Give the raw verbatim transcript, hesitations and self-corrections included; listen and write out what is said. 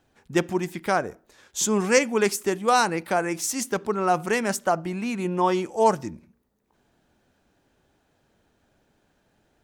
de purificare. Sunt reguli exterioare care există până la vremea stabilirii noii ordini.